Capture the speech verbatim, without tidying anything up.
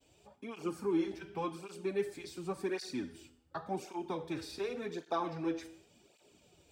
e usufruir de todos os benefícios oferecidos. A consulta ao terceiro edital de notificação